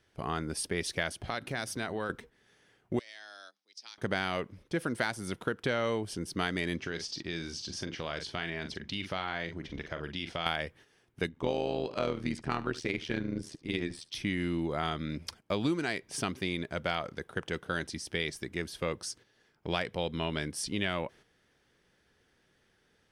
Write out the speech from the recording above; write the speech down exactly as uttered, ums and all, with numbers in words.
on the Spacecast Podcast Network, where we talk about different facets of crypto. Since my main interest is decentralized finance or DeFi, we tend to cover DeFi. The goal of these conversations is to um, illuminate something about the cryptocurrency space that gives folks light bulb moments. You know,